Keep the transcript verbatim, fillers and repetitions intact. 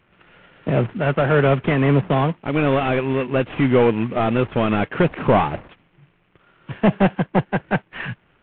As, as I heard of, can't name a song. I'm going to uh, let you go on this one. Uh, Crisscross.